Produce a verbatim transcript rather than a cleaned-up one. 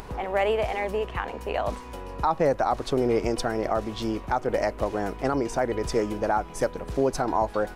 and ready to enter the accounting field. I've had the opportunity to intern at R B G after the A C T program, and I'm excited to tell you that I've accepted a full-time offer